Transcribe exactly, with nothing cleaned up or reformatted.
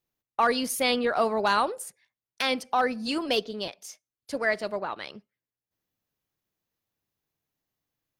Are you saying you're overwhelmed? And are you making it to where it's overwhelming?